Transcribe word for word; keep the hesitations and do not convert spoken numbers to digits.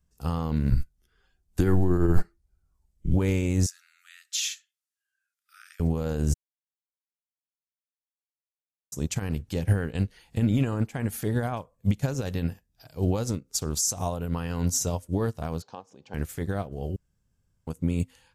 Um, there were ways in which I was trying to get her, and, and, you know, and trying to figure out, because I didn't, wasn't sort of solid in my own self-worth, I was constantly trying to figure out, well, with me,